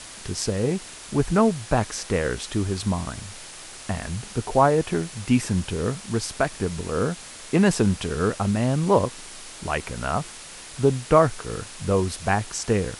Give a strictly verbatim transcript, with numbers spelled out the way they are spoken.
to say, with no backstairs to his mind, and the quieter, decenter, respectabler, innocenter a man looked, like enough, the darker those backstairs.